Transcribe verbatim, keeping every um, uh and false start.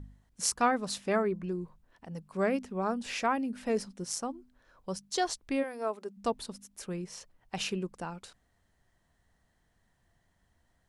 The sky was very blue, and the great round shining face of the sun was just peering over the tops of the trees as she looked out.